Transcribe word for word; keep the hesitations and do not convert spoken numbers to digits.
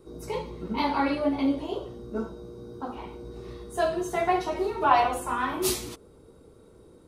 That's good. Mm-hmm. And are you in any pain? No. Okay. So I'm going to start by checking your vital signs.